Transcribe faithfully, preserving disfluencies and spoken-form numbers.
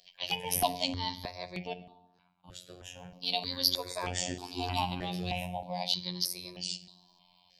I think there's something there for everybody. You know, we always talk about it and what we're actually going to see in this.